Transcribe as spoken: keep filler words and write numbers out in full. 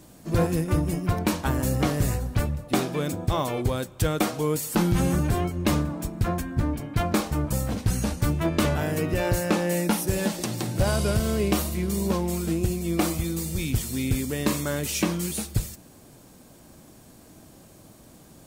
When I did when all was just was true. I said, brother, if you only knew, you wish we were in my shoes.